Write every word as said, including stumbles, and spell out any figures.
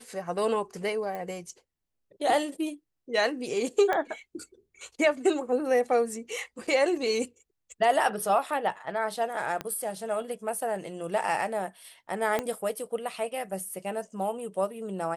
في حضانة وابتدائي واعدادي. يا قلبي يا قلبي ايه. يا ابن المحظوظة يا فوزي. ويا قلبي ايه. لا لا بصراحة لا، أنا عشان بصي عشان أقول لك مثلا إنه لا، أنا أنا عندي إخواتي وكل حاجة، بس كانت مامي وبابي من نوعية